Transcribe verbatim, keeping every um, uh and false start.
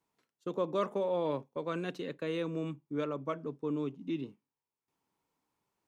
suko gorko o koko nati e kaye mum welo baɗɗo ponoji ɗiɗi.